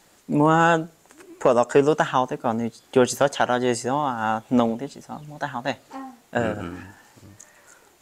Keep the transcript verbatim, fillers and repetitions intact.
mua phở đó khi lúc ta hao thế còn thì cho chỉ có chả ra gì xíu à nồng thế chỉ có mua ta hao thế ờ